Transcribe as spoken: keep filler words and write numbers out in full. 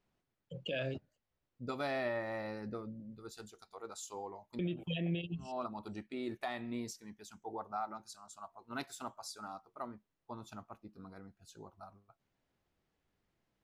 Ok. dove, do- dove c'è il giocatore da solo. Quindi Quindi tennis. la MotoGP, il tennis, che mi piace un po' guardarlo, anche se non sono, appa- non è che sono appassionato, però mi- quando c'è una partita magari mi piace guardarla.